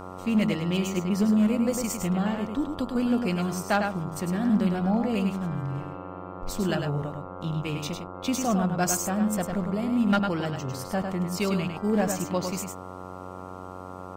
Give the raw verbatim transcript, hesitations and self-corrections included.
Fine del mese bisognerebbe sistemare tutto quello che non sta funzionando in amore e in famiglia. Sul lavoro, invece, ci sono abbastanza problemi, ma con la giusta attenzione e cura si può sistemare.